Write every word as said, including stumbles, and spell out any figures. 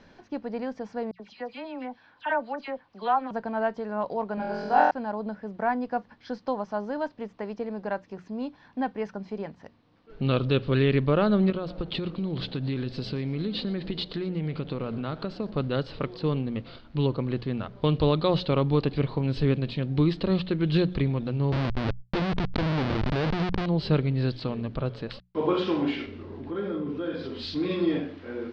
поделился своими впечатлениями о работе главного законодательного органа государства народных избранников шестого созыва с представителями городских СМИ на пресс-конференции. Нардеп Валерий Баранов не раз подчеркнул, что делится своими личными впечатлениями, которые, однако, совпадают с фракционными блоком Литвина. Он полагал, что работать Верховный Совет начнет быстро и что бюджет примут до нового года. Вернулся организационный процесс. По большому счету, Украина нуждается в смене